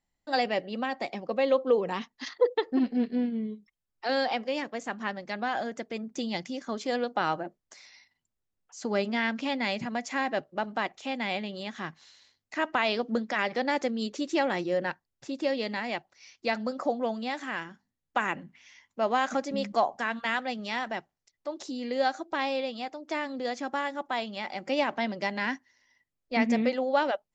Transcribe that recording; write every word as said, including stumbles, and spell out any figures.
อะไรแบบนี้มาก แต่แอมก็ไม่ลบหลู่นะ อืม ๆ ๆ เออ แอมก็อยากไปสัมผัสเหมือนกันว่า เออ จะเป็นจริงอย่างที่เขาเชื่อหรือเปล่า แบบ สวยงามแค่ไหน ธรรมชาติแบบบำบัดแค่ไหน อะไรอย่างเงี้ยค่ะ ถ้าไปก็บึงกาฬก็น่าจะมีที่เที่ยวหลายเยอะนะ ที่เที่ยวเยอะนะแบบอย่างบึงโขงหลงเนี้ยค่ะ ป่าน แบบว่าเขาจะมีอืม เกาะกลางน้ำอะไรเงี้ย แบบต้องขี่เรือเข้าไป อะไรเงี้ย ต้องจ้างเรือชาวบ้านเข้าไป อย่างเงี้ย แอมก็อยากไปเหมือนกันนะ อยาอือฮกจะึ ไปรู้ว่าแบบ